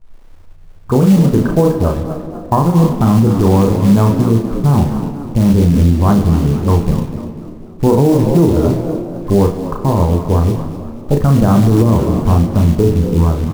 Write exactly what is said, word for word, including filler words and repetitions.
Going into the courtyard, Father had found the door and knelt to his throne, standing invitingly open. For old Hilda, Fort Carl's wife, had come down below upon some business arriving.